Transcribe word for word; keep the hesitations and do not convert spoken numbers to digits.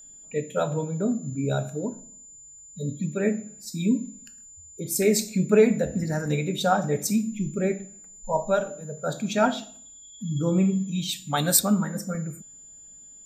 tetrabromidone B R four, and cuprate C U. It says cuprate, that means it has a negative charge. Let's see, cuprate copper with a plus two charge, bromine each minus one, minus one into four.